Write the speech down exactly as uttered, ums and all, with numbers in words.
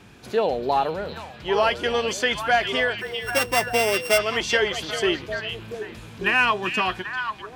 Still a lot of room. You like your little seats back here? Step up forward, son. Let me show you some seats. Now we're talking.